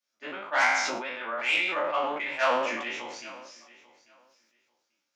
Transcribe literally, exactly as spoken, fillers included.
Democrats to win the remaining Republican-held judicial seats.